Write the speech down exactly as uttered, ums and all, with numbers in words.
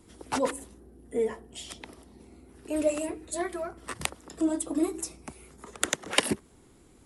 Wolf lunch. And right here is our door. And let's open it.